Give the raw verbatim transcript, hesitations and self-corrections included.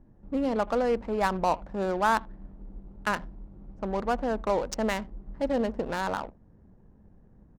นี่ไงเราก็เลยพยายามบอกเธอว่าอ่ะสมมุติว่าเธอโกรธใช่ไหมให้เธอนึกถึงหน้าเรา